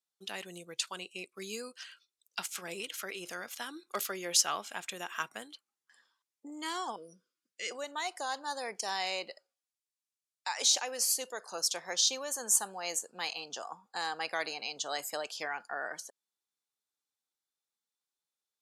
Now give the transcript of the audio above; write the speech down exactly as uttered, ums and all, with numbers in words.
died when you were twenty-eight. Were you afraid for either of them or for yourself after that happened? No. When my godmother died, I, I was super close to her. She was in some ways my angel, uh, my guardian angel, I feel like, here on earth.